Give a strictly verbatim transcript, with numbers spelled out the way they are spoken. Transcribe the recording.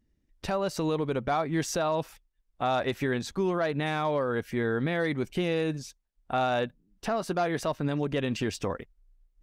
Tell us a little bit about yourself. Uh, if you're in school right now, or if you're married with kids, uh, tell us about yourself, and then we'll get into your story.